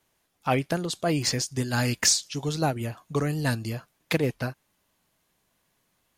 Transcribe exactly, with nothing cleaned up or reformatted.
Habita en los países de la ex Yugoslavia, Groenlandia, Creta.